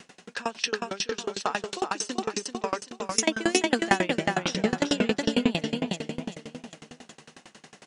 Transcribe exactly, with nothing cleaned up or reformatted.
Culture, culture, I focus in the part, sai più in